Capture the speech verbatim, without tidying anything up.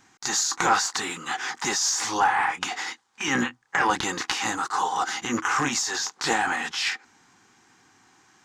Disgusting. This slag, inelegant chemical, increases damage.